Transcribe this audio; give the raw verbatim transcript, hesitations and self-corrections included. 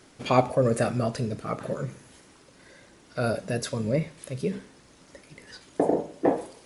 popcorn without melting the popcorn. Uh, that's one way. Thank you.